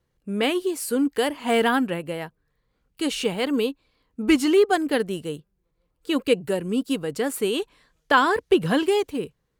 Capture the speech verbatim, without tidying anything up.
میں یہ سن کر حیران رہ گیا کہ شہر میں بجلی بند کر دی گئی کیونکہ گرمی کی وجہ سے تار پگھل گئے تھے!